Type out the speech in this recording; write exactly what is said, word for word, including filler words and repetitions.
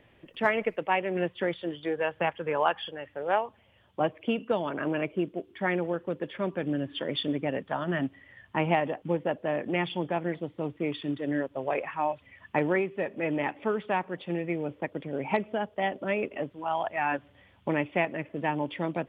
trying to get the Biden administration to do this after the election. I said, well, let's keep going. I'm going to keep trying to work with the Trump administration to get it done. And I had was at the National Governors Association dinner at the White House. I raised it in that first opportunity with Secretary Hegseth that night, as well as when I sat next to Donald Trump at